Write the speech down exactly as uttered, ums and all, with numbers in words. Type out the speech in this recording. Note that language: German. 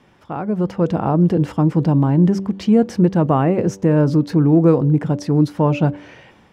Die Frage wird heute Abend in Frankfurt am Main diskutiert. Mit dabei ist der Soziologe und Migrationsforscher